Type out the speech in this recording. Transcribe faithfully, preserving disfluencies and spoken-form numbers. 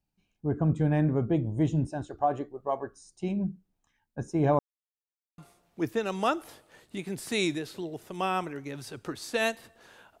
We're coming to an end of a big vision sensor project with Robert's team. Let's see how. Within a month, you can see this little thermometer gives a percent